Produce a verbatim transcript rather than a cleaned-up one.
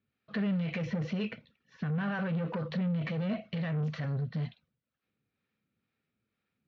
Trenek ez ezik, Zamagarroioko trenek ere erabiltzen dute.